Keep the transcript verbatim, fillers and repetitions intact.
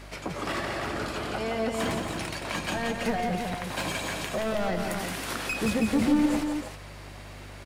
Yes. Okay. Alright. Is it cookies?